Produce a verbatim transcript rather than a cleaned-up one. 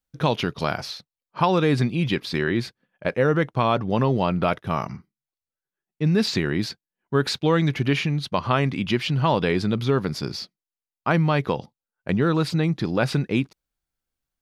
Culture Class, Holidays in Egypt series at Arabic Pod one oh one dot com. In this series, we're exploring the traditions behind Egyptian holidays and observances. I'm Michael, and you're listening to Lesson eight.